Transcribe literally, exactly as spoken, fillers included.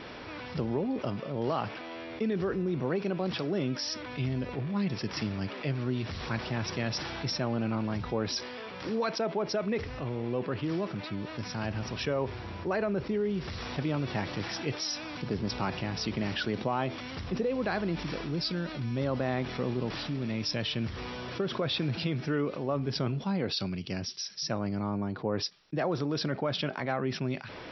The roll of luck, inadvertently breaking a bunch of links, and why does it seem like every podcast guest is selling an online course? What's up, what's up? Nick Loper here. Welcome to the Side Hustle Show. Light on the theory, heavy on the tactics. It's the business podcast you can actually apply. And today we're diving into the listener mailbag for a little Q and A session. First question that came through, I love this one. Why are so many guests selling an online course? That was a listener question I got recently.